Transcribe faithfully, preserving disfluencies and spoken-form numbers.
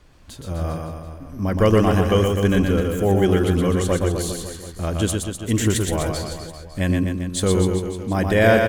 Uh, my brother and I had both been into four-wheelers and motorcycles, uh, just interest-wise. And, and so my dad